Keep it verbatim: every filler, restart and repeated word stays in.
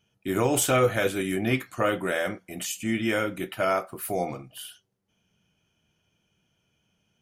It also has a unique program in studio guitar performance.